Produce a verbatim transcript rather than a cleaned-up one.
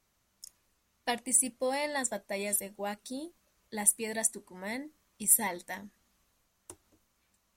Participó en las batallas de Huaqui, Las Piedras Tucumán y Salta.